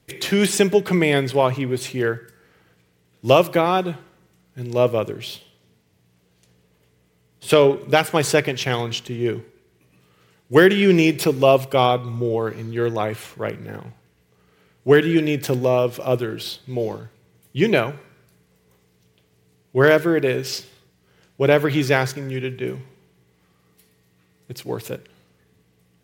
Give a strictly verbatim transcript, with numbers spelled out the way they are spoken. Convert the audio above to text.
two simple commands while he was here. Love God and love others. So that's my second challenge to you. Where do you need to love God more in your life right now? Where do you need to love others more? You know. Wherever it is, whatever he's asking you to do, it's worth it.